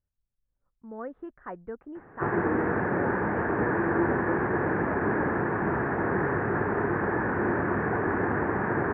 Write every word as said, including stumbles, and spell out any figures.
মই সেই খাদ্যখিনি চাই